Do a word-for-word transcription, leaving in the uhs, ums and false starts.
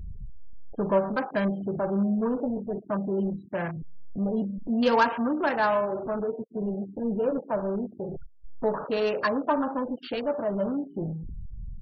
que eu gosto bastante, que eu faço muita reflexão política. E, e eu acho muito legal quando esses filmes estrangeiros fazem isso, porque a informação que chega pra gente